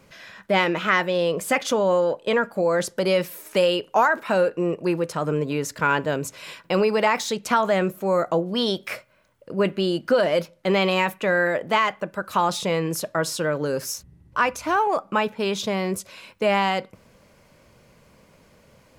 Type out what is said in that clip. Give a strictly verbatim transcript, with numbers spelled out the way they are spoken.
them having sexual intercourse, but if they are potent, we would tell them to use condoms. And we would actually tell them for a week would be good. And then after that, the precautions are sort of loose. I tell my patients that